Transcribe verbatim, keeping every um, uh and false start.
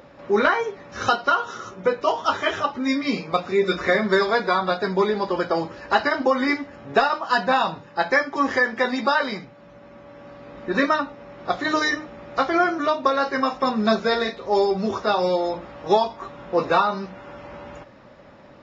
אולי חתך בתוך אחיך הפנימי מטריד אתכם ויורד דם ואתם בולים אותו בטעות. אתם בולים דם אדם. אתם כולכם קניבלים. יודעים מה? אפילו אם, אפילו אם לא בלעתם אף פעם נזלת או מוכתה או רוק או דם